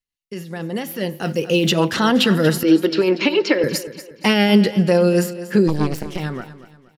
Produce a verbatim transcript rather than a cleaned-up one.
is reminiscent of the age-old controversy between painters and those who use the camera.